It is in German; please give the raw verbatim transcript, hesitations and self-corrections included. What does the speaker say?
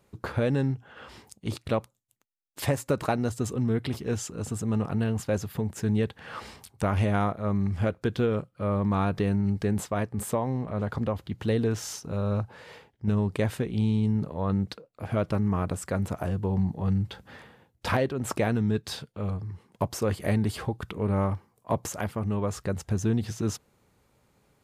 können. Ich glaube fest daran, dass das unmöglich ist, dass es immer nur annäherungsweise funktioniert. Daher ähm, hört bitte äh, mal den, den zweiten Song, äh, da kommt auf die Playlist äh, No Caffeine und hört dann mal das ganze Album und teilt uns gerne mit, äh, ob es euch ähnlich hookt oder ob es einfach nur was ganz Persönliches ist.